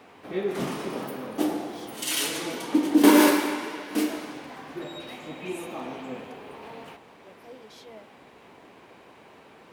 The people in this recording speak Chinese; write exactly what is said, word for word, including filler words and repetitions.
也可以是